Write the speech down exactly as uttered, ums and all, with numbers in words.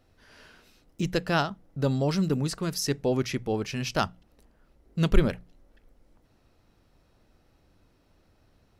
И така да можем да му искаме все повече и повече неща. Например,